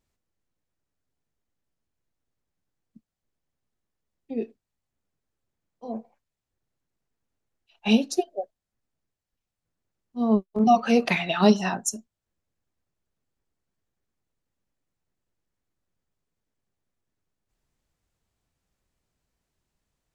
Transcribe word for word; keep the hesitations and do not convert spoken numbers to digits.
玉哦，哎，这个哦，那可以改良一下子。